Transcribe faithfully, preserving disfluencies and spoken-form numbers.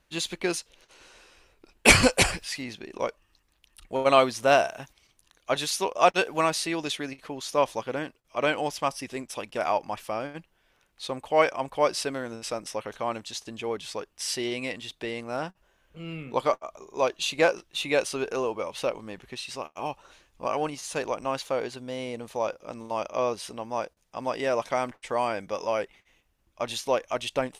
just because, excuse me, like when I was there, I just thought I don't, when I see all this really cool stuff, like I don't I don't automatically think to like get out my phone. So I'm quite I'm quite similar in the sense like I kind of just enjoy just like seeing it and just being there. Mm. Like I, like she gets she gets a, bit, a little bit upset with me because she's like, oh, like I want you to take like nice photos of me and of like and like us, and I'm like I'm like yeah, like I am trying, but like I just like I just don't